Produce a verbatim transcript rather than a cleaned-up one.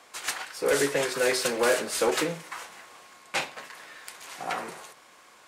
So everything's nice and wet and soapy. Um,